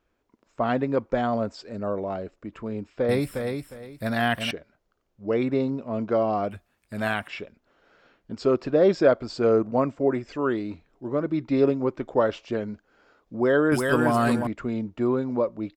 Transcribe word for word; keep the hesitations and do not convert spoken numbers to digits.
finding a balance in our life between faith, faith and action, waiting on God and action. And so today's episode, one forty-three, we're going to be dealing with the question, where is where the line is the between doing what we